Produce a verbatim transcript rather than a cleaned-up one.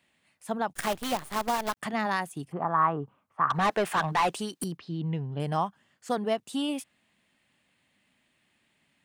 สำหรับใครที่อยากทราบว่าลัคนาราศีคืออะไรสามารถไปฟังได้ที่ อี พี หนึ่งเลยเนาะส่วนเว็บที่